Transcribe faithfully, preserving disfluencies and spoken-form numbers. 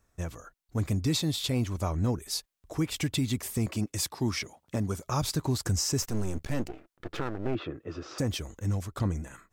ever. When conditions change without notice, quick strategic thinking is crucial. And with obstacles consistently impending, determination is essential in overcoming them.